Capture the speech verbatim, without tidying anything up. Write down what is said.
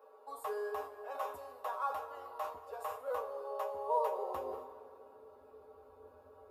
Anything that I've been just real.